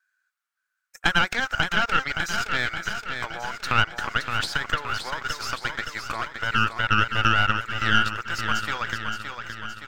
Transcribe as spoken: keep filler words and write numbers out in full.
And I gather, I gather, I mean, this has been a long time coming for Seiko as well. This is something that you've gotten better and better and better at over the years, but this must feel like it must feel like it must feel